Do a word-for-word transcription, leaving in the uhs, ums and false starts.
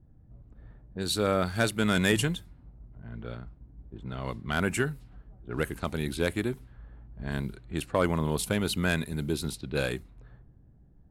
is, uh, has been an agent, and uh, he's now a manager. He's a record company executive, and he's probably one of the most famous men in the business today.